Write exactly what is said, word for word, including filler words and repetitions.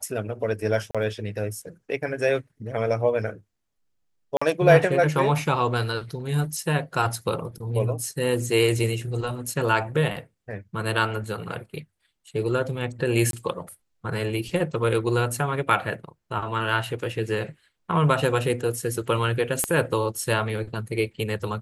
ছিলাম না, পরে জেলা শহরে এসে নিতে হয়েছে। এখানে যাই হোক ঝামেলা হবে না, অনেকগুলো না আইটেম সেটা লাগবে। সমস্যা হবে না, তুমি হচ্ছে এক কাজ করো, তুমি বলো। হচ্ছে যে জিনিসগুলো হচ্ছে লাগবে হ্যাঁ। মানে রান্নার জন্য আর কি, সেগুলা তুমি একটা লিস্ট করো, মানে লিখে তারপর এগুলো হচ্ছে আমাকে পাঠায় দাও। তো আমার আশেপাশে যে আমার বাসায় বাসায় তো হচ্ছে সুপার মার্কেট আছে, তো হচ্ছে আমি ওইখান থেকে কিনে তোমাকে